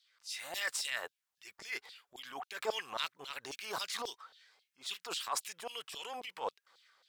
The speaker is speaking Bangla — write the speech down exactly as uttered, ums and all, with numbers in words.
ছ্যা ছ্যা, দেখলে ওই লোকটা কেমন নাক না ঢেকেই হাঁচলো? এসব তো স্বাস্থ্যের জন্য চরম বিপদ।